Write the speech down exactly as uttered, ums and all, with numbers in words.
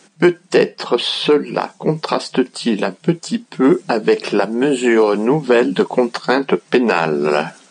Peut-être cela contraste-t-il un petit peu avec la mesure nouvelle de contrainte pénale.